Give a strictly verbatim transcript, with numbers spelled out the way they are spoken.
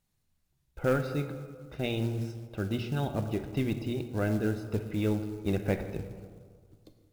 Pirsig claims traditional objectivity renders the field ineffective.